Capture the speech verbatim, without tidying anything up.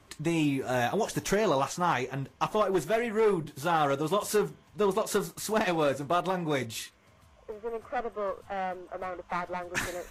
the uh, I watched the trailer last night, and I thought it was very rude, Zara. There was lots of there was lots of swear words and bad language. There's an incredible um, amount of bad language in it.